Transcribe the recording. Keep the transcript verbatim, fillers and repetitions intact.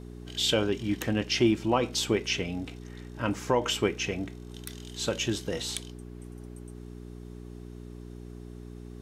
so that you can achieve light switching and frog switching such as this.